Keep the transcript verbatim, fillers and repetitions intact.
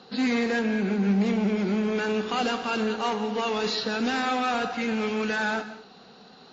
قليلا ممن خلق الأرض والسماوات العلى